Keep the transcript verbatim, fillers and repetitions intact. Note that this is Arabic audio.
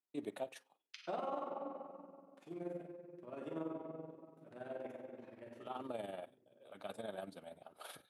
في بيكاتشو. آه في مثل فدي من فده كانت من الحاجات لا يا عم، ال رجعتنا لأيام زمان يا عم.